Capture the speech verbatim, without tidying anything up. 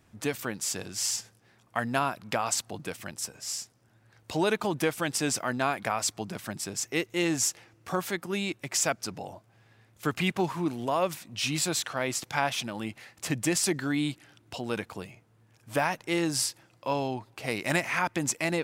differences are not gospel differences. Political differences are not gospel differences. It is perfectly acceptable for people who love Jesus Christ passionately to disagree politically. That is okay. And it happens, and it